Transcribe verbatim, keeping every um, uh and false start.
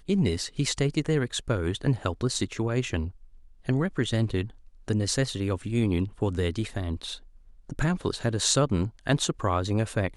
In this, he stated their exposed and helpless situation, and represented the necessity of union for their defence. The pamphlets had a sudden and surprising effect.